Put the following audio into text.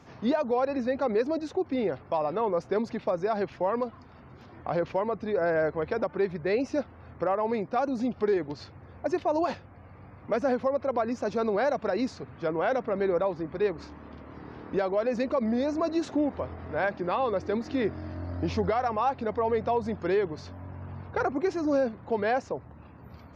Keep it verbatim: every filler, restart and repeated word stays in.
E agora eles vêm com a mesma desculpinha. Fala, não, nós temos que fazer a reforma, a reforma é, como é que é, da Previdência para aumentar os empregos. Aí você fala, ué, mas a reforma trabalhista já não era para isso? Já não era para melhorar os empregos? E agora eles vêm com a mesma desculpa, né? Que não, nós temos que enxugar a máquina para aumentar os empregos. Cara, por que vocês não começam